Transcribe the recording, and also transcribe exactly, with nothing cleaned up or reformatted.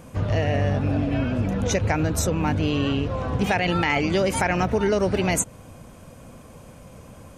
ehm, cercando insomma di, di fare il meglio e fare una loro prima esperienza.